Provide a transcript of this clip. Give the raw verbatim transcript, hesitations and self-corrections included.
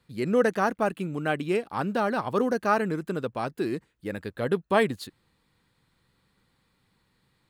என்னோட car parking முன்னாடியே அந்த ஆளு அவரோட காரை நிறுத்துனத பாத்து எனக்கு கடுப்பாயிடுச்சு.